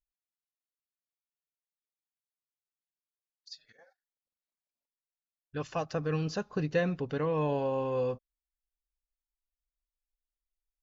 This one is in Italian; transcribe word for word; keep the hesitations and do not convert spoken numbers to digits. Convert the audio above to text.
Sì. L'ho fatta per un sacco di tempo, però